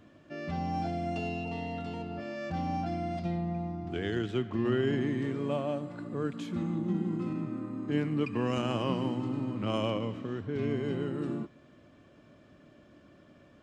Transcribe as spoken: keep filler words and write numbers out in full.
There's a gray lock or two in the brown of her hair.